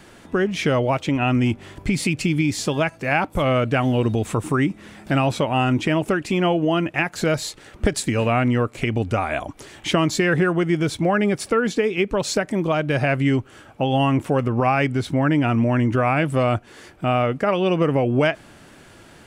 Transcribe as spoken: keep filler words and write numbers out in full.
Bridge, uh, watching on the P C T V Select app, uh, downloadable for free, and also on Channel thirteen oh one Access Pittsfield on your cable dial. Sean Sayre here with you this morning. It's Thursday, April second. Glad to have you along for the ride this morning on Morning Drive. Uh, uh, got a little bit of a wet